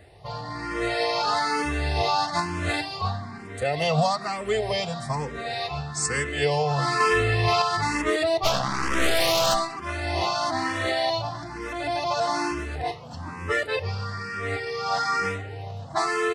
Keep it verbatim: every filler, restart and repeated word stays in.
Tell me, what are we waiting for, senor?